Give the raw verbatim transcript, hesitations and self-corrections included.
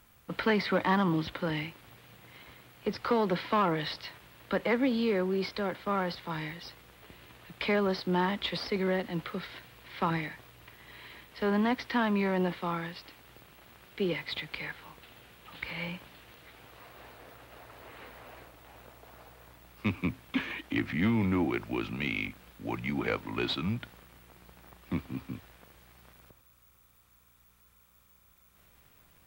a place where animals play. It's called the forest, but every year we start forest fires. A careless match, a cigarette, and poof, fire. So the next time you're in the forest, be extra careful, okay? If you knew it was me, would you have listened?